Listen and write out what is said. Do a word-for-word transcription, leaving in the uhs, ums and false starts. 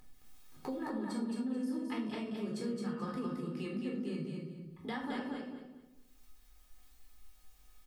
cũng là một trong những nơi giúp anh em vừa chơi mà có thể kiếm kiếm tiền. Đã vậy